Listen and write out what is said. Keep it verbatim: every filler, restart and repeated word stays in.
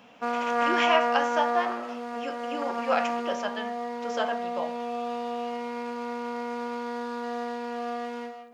You have a certain you you you are attracted to certain to certain people